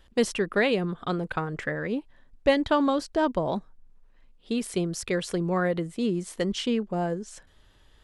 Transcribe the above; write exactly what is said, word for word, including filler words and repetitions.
Mister Graham, on the contrary, bent almost double. He seemed scarcely more at his ease than she was.